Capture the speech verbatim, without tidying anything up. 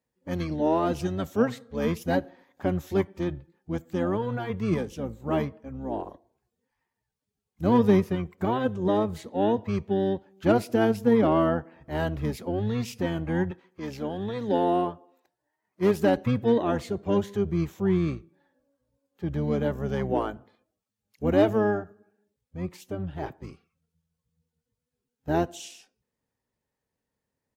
any laws in the first place that conflicted with their own ideas of right and wrong. No, they think God loves all people just as they are, and His only standard, His only law, is that people are supposed to be free to do whatever they want, whatever makes them happy. That's